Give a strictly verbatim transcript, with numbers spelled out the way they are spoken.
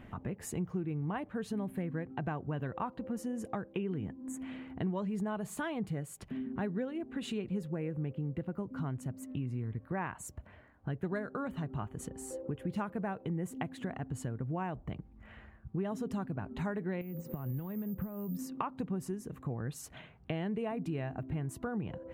topics, including my personal favorite about whether octopuses are aliens. And while he's not a scientist, I really appreciate his way of making difficult concepts easier to grasp, like the rare earth hypothesis, which we talk about in this extra episode of Wild Thing. We also talk about tardigrades, von Neumann probes, octopuses, of course, and the idea of panspermia,